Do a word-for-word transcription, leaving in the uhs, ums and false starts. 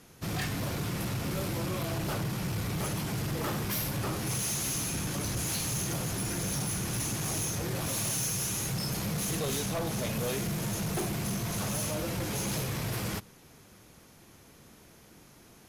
呢度要偷平佢。